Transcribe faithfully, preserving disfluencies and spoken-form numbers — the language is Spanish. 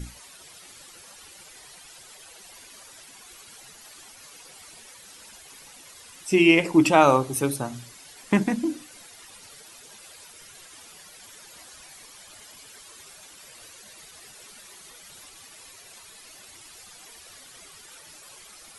Sí, he escuchado que se usan.